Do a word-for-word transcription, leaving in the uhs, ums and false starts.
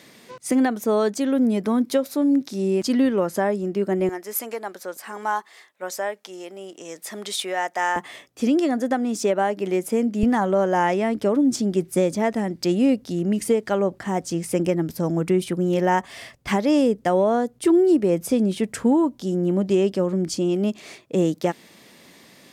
Singapore Jilu Nidon Josum Gi Jilu Losar Indu Ganang Singapore Changma Losar Gi ni Chamjushuada Tiringi Damni Sheba Gilisen Dina Lola Yang Gyorum Chingi Zechatan Jiyuki Mixe Galop Kaji Singapore Shungila Tare Dawa Jungi Be Nishu Chu Gi Nimude Gyorum Chini E